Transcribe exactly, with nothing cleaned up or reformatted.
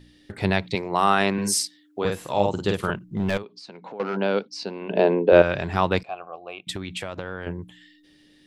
connecting lines with all the different notes and quarter notes and and uh, and how they kind of relate to each other. And